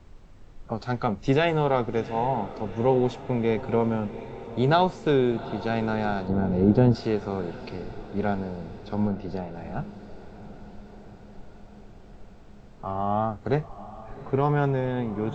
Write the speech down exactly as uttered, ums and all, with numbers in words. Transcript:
어, 잠깐, 디자이너라 그래서 더 물어보고 싶은 게 그러면 인하우스 디자이너야 아니면 에이전시에서 이렇게 일하는 전문 디자이너야? 아, 그래? 그러면은